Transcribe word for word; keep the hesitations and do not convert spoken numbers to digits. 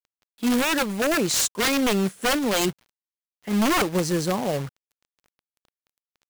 He heard a voice screaming thinly, and knew it was his own.